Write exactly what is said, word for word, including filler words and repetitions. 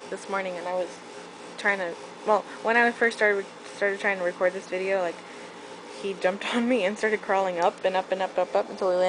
this morning, and I was trying to, well, when I first started started trying to record this video, like, he jumped on me and started crawling up and up and up, up, up until he landed